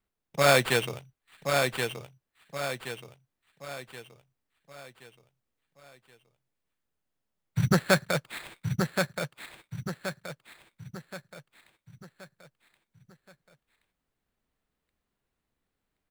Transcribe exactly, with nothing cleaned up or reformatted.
Ouais, ok, je vois. Ouais, ok, je vois. Ouais, ok, je vois. Ouais, ok, je vois. Ouais, ok, je vois. Ouais, ok, je vois.